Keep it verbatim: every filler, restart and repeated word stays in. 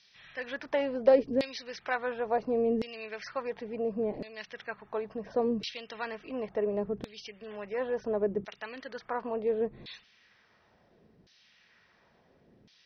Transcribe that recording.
Także tutaj zdajemy sobie sprawę, że właśnie między innymi we Wschowie czy w innych miasteczkach okolicznych są świętowane w innych terminach oczywiście Dni Młodzieży, są nawet departamenty do spraw młodzieży.